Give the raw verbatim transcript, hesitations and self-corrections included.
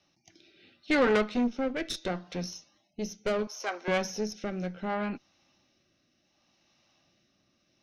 You were looking for witch doctors. He spoke some verses from the Quran.